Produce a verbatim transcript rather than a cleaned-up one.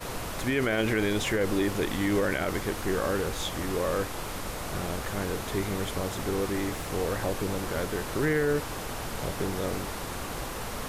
To be a manager in the industry, I believe that you are an advocate for your artists. You are uh, kind of taking responsibility for helping them guide their career, helping them